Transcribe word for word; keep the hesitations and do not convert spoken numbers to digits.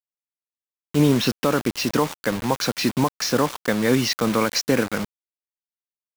Inimesed tarbiksid rohkem, maksaksid makse rohkem ja ühiskond oleks tervem.